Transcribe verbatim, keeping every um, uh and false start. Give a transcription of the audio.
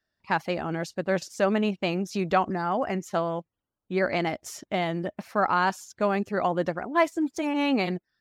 cafe owners, but there's so many things you don't know until you're in it. And for us, going through all the different licensing and